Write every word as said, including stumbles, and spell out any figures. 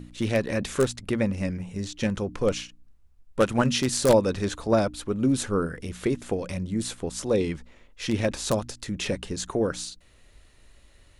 She had at first given him his gentle push, but when she saw that his collapse would lose her a faithful and useful slave, she had sought to check his course.